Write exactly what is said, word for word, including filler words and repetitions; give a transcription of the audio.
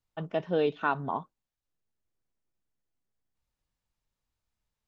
มันกระเทยทำเหรอ